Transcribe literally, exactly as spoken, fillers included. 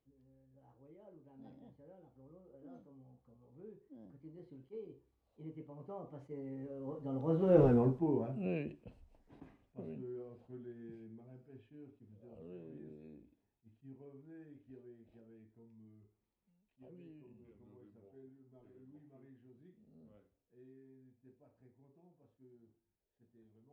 la Royale ou la Nationale, appelons-le là comme on, comme on veut, quand il venait sur le quai, il n'était pas content de passer dans le Roseur. Ouais, dans le pot, hein. Oui. Parce oui. que entre les marins pêcheurs qui faisaient un service et qui revenaient, et qui avaient, qui avaient comme, qui avaient oui, comme, oui, comment il s'appelle, Louis-Marie Josy, ouais. et n'était pas très content parce que c'était vraiment